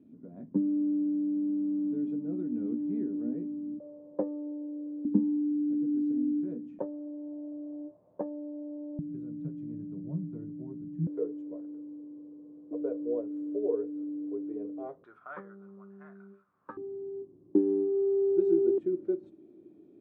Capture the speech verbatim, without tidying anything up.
track. There's another note here, right? I get the same pitch because I'm touching it at the one-third or the two-thirds mark. I bet one-fourth would be an octave higher than one-half. This is the two-fifths